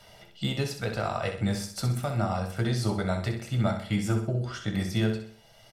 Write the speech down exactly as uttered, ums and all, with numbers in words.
jedes Wetterereignis zum Fanal für die sogenannte Klimakrise hochstilisiert